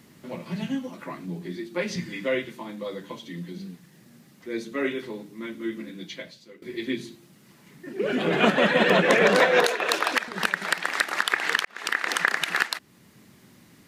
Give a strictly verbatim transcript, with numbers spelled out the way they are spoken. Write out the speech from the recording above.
Well, I don't know what a crime walk is. It's basically very defined by the costume, because mm. there's very little movement in the chest, so it is...